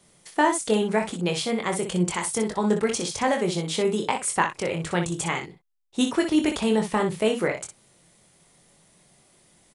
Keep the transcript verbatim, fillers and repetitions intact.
First gained recognition as a contestant on the British television show The X Factor in twenty ten. He quickly became a fan favourite,